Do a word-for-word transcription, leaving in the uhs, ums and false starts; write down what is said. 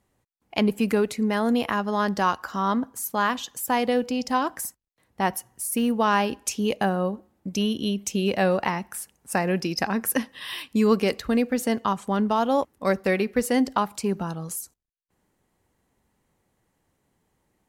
And if you go to melanieavalon.com slash cytodetox, that's C Y T O D E T O X, cytodetox, you will get twenty percent off one bottle or thirty percent off two bottles.